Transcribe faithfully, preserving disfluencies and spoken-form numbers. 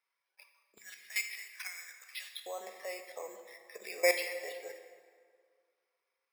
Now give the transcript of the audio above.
The photo current of just one photon can be registered with